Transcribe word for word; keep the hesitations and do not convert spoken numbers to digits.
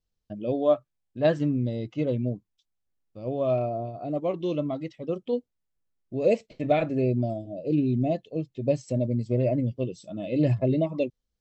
اللي هو لازم كيرا يموت. فهو انا برضو لما جيت حضرته وقفت بعد ما اللي مات، قلت بس انا بالنسبه لي الانمي خلص، انا ايه اللي هخليني احضر